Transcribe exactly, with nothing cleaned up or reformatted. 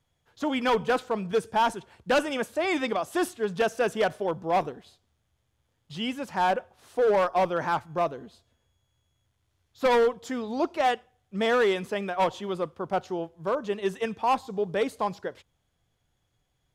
So we know just from this passage, doesn't even say anything about sisters, just says he had four brothers. Jesus had four other half-brothers. So to look at Mary and saying that, oh, she was a perpetual virgin is impossible based on Scripture.